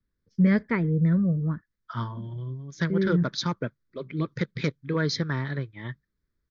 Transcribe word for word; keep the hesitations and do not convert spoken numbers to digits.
เนื้อไก่หรือเนื้อหมูอ่ะอ๋อแสดงว่าเธอคือแบบชอบแบบรสรสเผ็ดเผ็ดด้วยใช่ไหมอะไรอย่างเงี้ย